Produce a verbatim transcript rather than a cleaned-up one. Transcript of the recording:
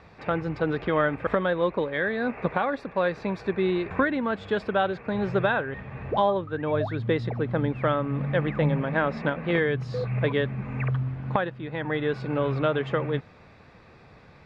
Tons and tons of Q R M from my local area. The power supply seems to be pretty much just about as clean as the battery. All of the noise was basically coming from everything in my house. Now here it's, I get quite a few ham radio signals and other shortwave